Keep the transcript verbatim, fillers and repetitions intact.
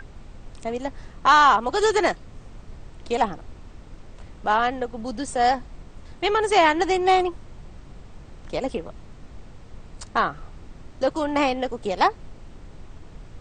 ඇවිල්ලා ආ මොකද උදන කියලා අහනවා. බාන්නක බුදුස මේ මනුස්සයා යන්න දෙන්නේ නැහනේ කියලා කිව්වා. ආ ලොකු උන්න හැන්නකෝ කියලා